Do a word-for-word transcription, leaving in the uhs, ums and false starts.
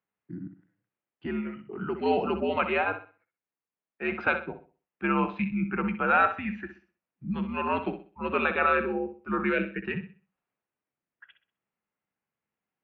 que lo, lo puedo, lo puedo marear, exacto, pero sí, pero mi patada sí se, no, no noto, no noto en la cara de, los de los rivales, ¿cachai?